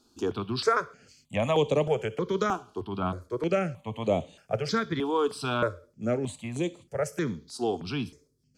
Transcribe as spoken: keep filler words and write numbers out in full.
Это душа. И она вот работает то туда, то туда, то туда, то туда. А душа переводится на русский язык простым словом «жизнь».